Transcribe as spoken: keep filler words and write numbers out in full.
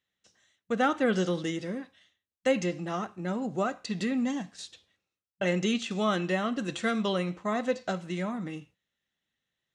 Without their little leader, they did not know what to do next, and each one, down to the trembling private of the army,